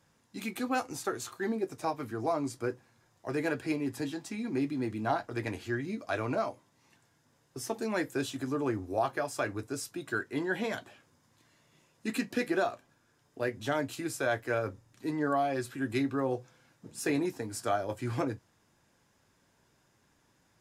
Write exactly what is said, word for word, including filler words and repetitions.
You could go out and start screaming at the top of your lungs, but are they going to pay any attention to you? Maybe, maybe not. Are they going to hear you? I don't know. With something like this, you could literally walk outside with this speaker in your hand. You could pick it up, like John Cusack, uh, In Your Eyes, Peter Gabriel, Say Anything style if you wanted.